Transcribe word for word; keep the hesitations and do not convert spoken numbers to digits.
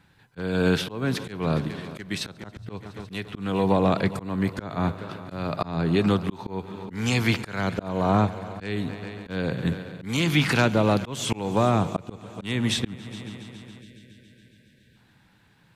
slovenskej vlády, keby sa takto netunelovala ekonomika a, a jednoducho nevykradala, hej, nevykradala doslova, a to nemyslím